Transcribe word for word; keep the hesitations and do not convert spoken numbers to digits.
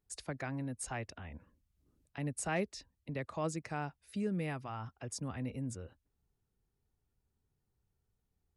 ist vergangene Zeit ein. Eine Zeit, in der Korsika viel mehr war als nur eine Insel.